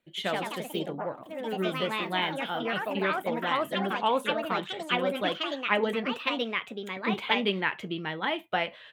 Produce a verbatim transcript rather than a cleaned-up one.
chose to see the world through this lens of a fearful lens and was also conscious, you know, it's like, I wasn't intending that to be my life, but intending that to be my life, but